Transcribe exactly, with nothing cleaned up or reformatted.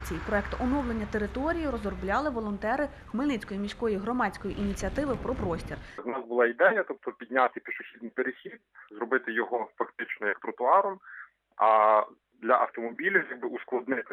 Проект оновлення території розробляли волонтери Хмельницької міської громадської ініціативи «Про простір». У нас була ідея, тобто підняти пішохідний перехід, зробити його фактично як тротуаром, а для автомобілів якби ускладнити